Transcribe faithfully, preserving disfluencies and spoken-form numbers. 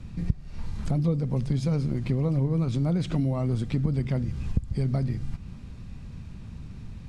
tanto los deportistas que fueron a los Juegos Nacionales como a los equipos de Cali y el Valle.